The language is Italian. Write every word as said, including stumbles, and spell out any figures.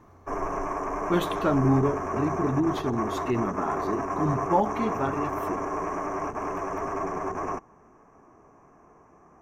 Questo tamburo riproduce uno schema base con poche variazioni.